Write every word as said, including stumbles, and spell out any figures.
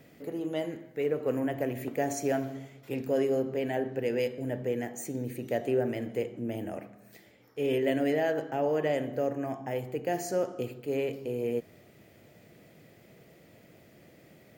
crimen, pero con una calificación que el Código Penal prevé una pena significativamente menor. Eh, la novedad ahora en torno a este caso es que eh,